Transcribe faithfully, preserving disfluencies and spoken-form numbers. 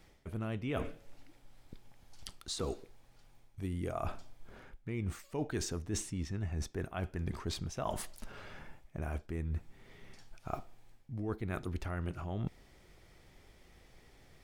of an idea. So the uh, main focus of this season has been, I've been the Christmas elf, and I've been uh, working at the retirement home